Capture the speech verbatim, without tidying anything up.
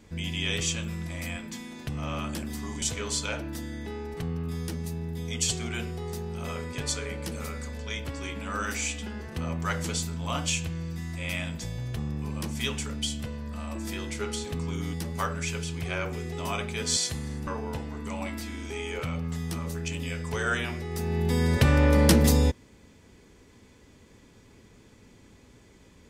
mediation and uh, improving skill set. Each student uh, gets a, a completely nourished uh, breakfast and lunch, and uh, field trips. Uh, field trips include partnerships we have with Nauticus, or we're, we're going to the uh, uh, Virginia Aquarium.